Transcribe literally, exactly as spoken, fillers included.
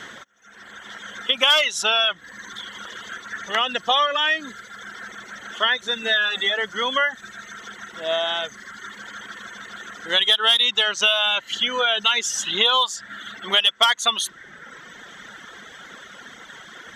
Hey guys, uh, we're on the power line. Frank's in the, the other groomer. Uh, we're gonna get ready. There's a few uh, nice hills. I'm gonna pack some